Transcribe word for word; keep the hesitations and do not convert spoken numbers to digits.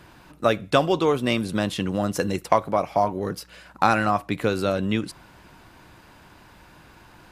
Like, Dumbledore's name is mentioned once, and they talk about Hogwarts on and off because uh, Newt